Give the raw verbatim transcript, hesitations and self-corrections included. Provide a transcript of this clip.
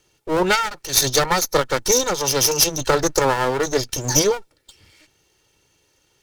Una que se llama Astracaquín, Asociación Sindical de Trabajadores del Quindío,